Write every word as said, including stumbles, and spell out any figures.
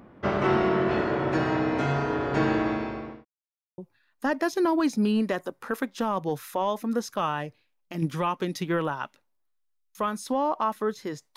That doesn't always mean that the perfect job will fall from the sky and drop into your lap. Francois offers his